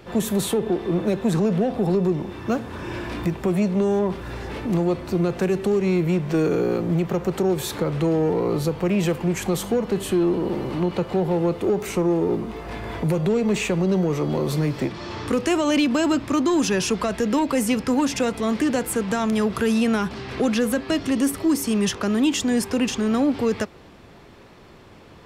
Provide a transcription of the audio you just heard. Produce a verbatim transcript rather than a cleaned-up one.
якусь високу, якусь глибоку глибину. Да? Відповідно, ну от на території від Дніпропетровська до Запоріжжя, включно з Хортицею, ну такого от обширу водоймища ми не можемо знайти. Проте Валерій Бебек продовжує шукати доказів того, що Атлантида – це давня Україна. Отже, запеклі дискусії між канонічною історичною наукою та